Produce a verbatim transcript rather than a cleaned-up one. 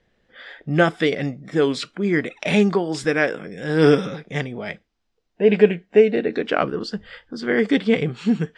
nothing, and those weird angles that I, ugh, anyway. They did a good, they did a good job. It was a, it was a very good game.